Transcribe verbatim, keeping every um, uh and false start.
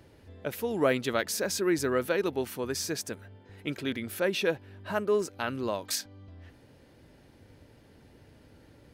A full range of accessories are available for this system, including fascia, handles and locks.